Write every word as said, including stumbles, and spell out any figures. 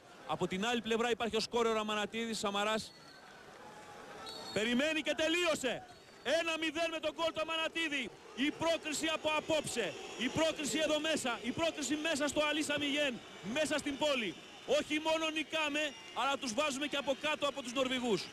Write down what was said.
Από την άλλη πλευρά υπάρχει ο σκόρερ Αμανατίδης, Σαμαράς. Περιμένει και τελείωσε. ένα μηδέν με τον γκολ του Αμανατίδη. Η πρόκριση από απόψε. Η πρόκριση εδώ μέσα. Η πρόκριση μέσα στο Αλή Σαμιγέν. Μέσα στην πόλη. Όχι μόνο νικάμε, αλλά τους βάζουμε και από κάτω από τους Νορβηγούς.